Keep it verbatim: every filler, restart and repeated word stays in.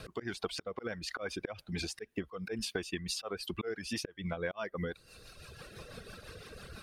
põhjustab seda põlemisgaaside jahtumisest tekkiv kondensvesi, mis sarvestub lõõri sisepinnale ja aegamööda.